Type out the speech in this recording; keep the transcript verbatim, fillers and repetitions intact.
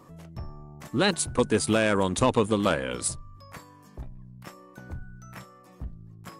Let's put this layer on top of the layers.